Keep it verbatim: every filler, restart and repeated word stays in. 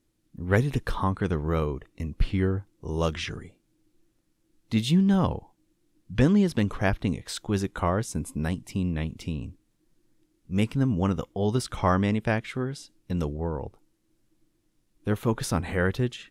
ready to conquer the road in pure luxury. Did you know Bentley has been crafting exquisite cars since nineteen nineteen, making them one of the oldest car manufacturers in the world. Their focus on heritage